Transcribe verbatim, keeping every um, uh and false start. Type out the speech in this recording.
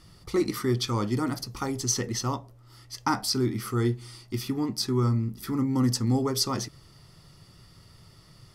completely free of charge. You don't have to pay to set this up. It's absolutely free. If you want to, um, if you want to monitor more websites,